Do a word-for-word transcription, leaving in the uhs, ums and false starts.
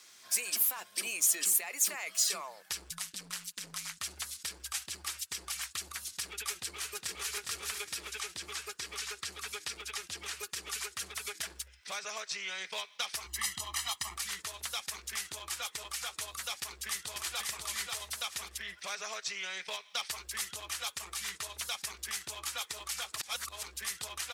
de Fabrício Satisfaction. Faz a rodinha e volta Fabi, volta Fabi, volta Fabi, volta, volta, volta Fabi, volta Fabi, volta Fabi. Faz a rodinha e volta Fabi, volta Fabi, volta Fabi, volta, volta, Fabi, volta.